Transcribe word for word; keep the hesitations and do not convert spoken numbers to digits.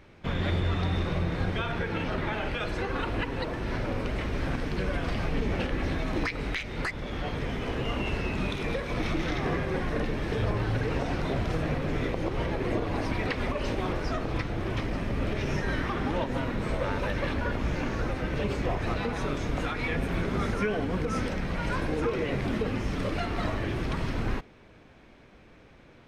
只有我们不行。